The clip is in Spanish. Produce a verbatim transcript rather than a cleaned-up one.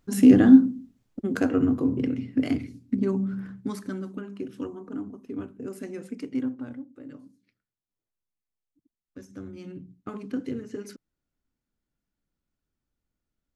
Así era. Un carro no conviene. Eh, yo buscando cualquier forma para motivarte. O sea, yo sé que tira paro, pero pues también ahorita tienes el